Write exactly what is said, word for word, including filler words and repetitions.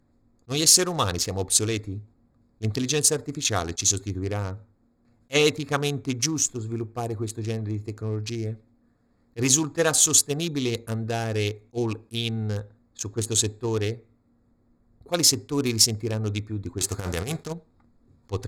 Noi esseri umani siamo obsoleti? L'intelligenza artificiale ci sostituirà? È eticamente giusto sviluppare questo genere di tecnologie? Risulterà sostenibile andare all in su questo settore? Quali settori risentiranno di più di questo cambiamento? Potremmo